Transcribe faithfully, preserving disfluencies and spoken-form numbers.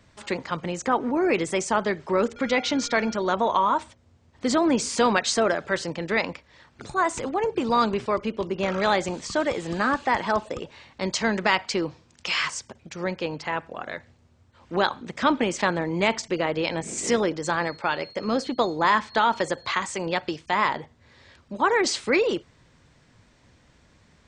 drink companies got worried as they saw their growth projections starting to level off. There's only so much soda a person can drink. Plus, it wouldn't be long before people began realizing soda is not that healthy and turned back to, gasp, drinking tap water. Well, the companies found their next big idea in a silly designer product that most people laughed off as a passing yuppie fad. Water is free.